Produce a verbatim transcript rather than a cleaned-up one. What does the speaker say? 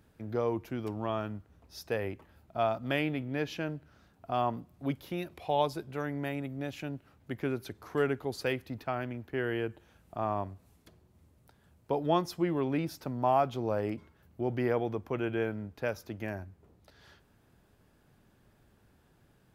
and go to the run state. Uh, main ignition, um, we can't pause it during main ignition because it's a critical safety timing period. Um, but once we release to modulate, we'll be able to put it in test again.